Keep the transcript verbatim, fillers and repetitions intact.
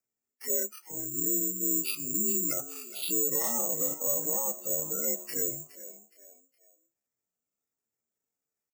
Sirada, Rata,